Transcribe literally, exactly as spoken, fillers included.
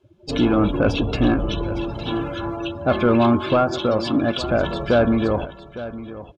Mosquito infested tent. After a long flat spell, some expats dragged me to a